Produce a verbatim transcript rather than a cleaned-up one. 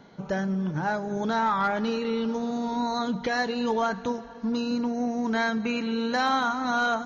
تنهون عن المنكر وتؤمنون بالله